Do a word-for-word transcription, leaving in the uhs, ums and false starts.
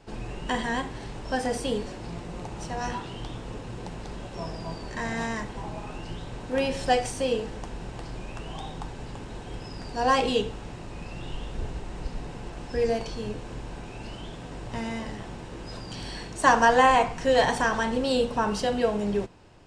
อ่ะฮะ possessive ใช่ป่ะอ่า reflexive แล้วอะไรอีก relative อ่าสามัญแรกคือสามัญที่มีความเชื่อมโยงกันอยู่